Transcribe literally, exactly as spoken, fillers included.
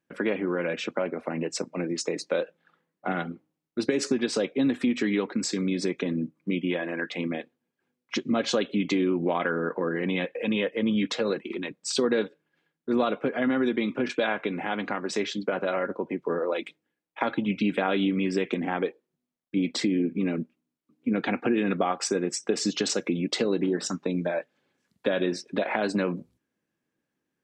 I forget who wrote it. I should probably go find it some, one of these days. But um, it was basically just like, in the future, you'll consume music and media and entertainment much like you do water or any any any utility. And it's sort of, there's a lot of, I remember there being pushback and having conversations about that article. People were like, how could you devalue music and have it be to, you know, you know, kind of put it in a box that it's, this is just like a utility or something that, that is, that has no